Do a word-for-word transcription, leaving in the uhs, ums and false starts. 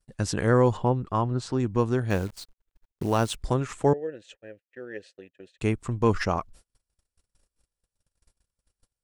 As an arrow hummed ominously above their heads, the lads plunged forward and swam furiously to escape from bowshot.